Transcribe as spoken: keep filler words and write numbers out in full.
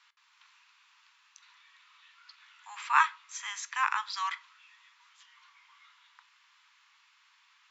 уфа цска обзор.